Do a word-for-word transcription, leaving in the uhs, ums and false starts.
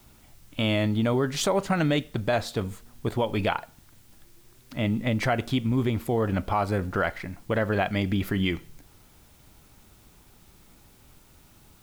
And, you know, we're just all trying to make the best of with what we got and, and try to keep moving forward in a positive direction, whatever that may be for you.